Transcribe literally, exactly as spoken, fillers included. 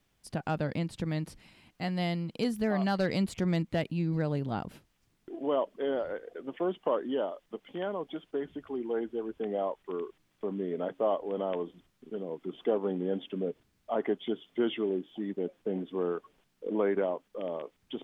to other instruments? And then is there uh, another instrument that you really love? Well, uh, the first part, yeah. The piano just basically lays everything out for, for me. And I thought when I was, you know, discovering the instrument, I could just visually see that things were laid out uh, just